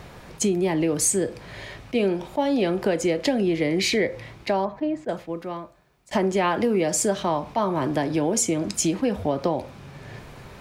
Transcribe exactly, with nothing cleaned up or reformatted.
纪念六四，并欢迎各界正义人士着黑色服装参加六月四号傍晚的游行集会活动。